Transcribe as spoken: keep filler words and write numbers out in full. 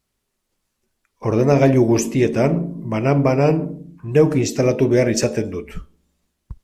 Ordenagailu guztietan, banan-banan, neuk instalatu behar izaten dut.